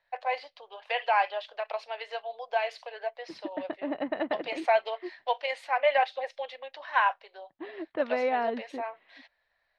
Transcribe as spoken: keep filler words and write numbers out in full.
Atrás de tudo, verdade. Eu acho que da próxima vez eu vou mudar a escolha da pessoa, viu? Vou pensar, do... vou pensar melhor, acho que eu respondi muito rápido. Também acho. Vou pensar...